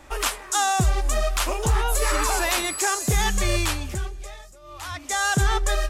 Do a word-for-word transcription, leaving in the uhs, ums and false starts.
She's saying, come get me. I got up and